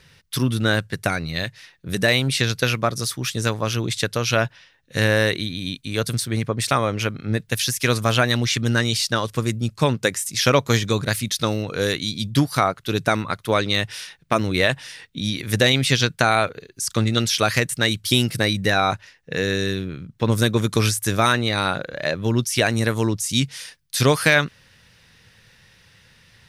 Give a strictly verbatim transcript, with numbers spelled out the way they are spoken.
trudne pytanie. Wydaje mi się, że też bardzo słusznie zauważyłyście to, że I, i o tym sobie nie pomyślałem, że my te wszystkie rozważania musimy nanieść na odpowiedni kontekst i szerokość geograficzną i, i ducha, który tam aktualnie panuje. I wydaje mi się, że ta skądinąd szlachetna i piękna idea y, ponownego wykorzystywania, ewolucji, a nie rewolucji, trochę